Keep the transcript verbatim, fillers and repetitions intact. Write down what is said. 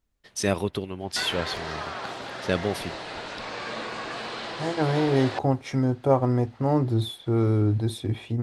C'est un retournement de situation, donc. C'est un bon film. Ouais, ouais, et quand tu me parles maintenant de ce, de ce film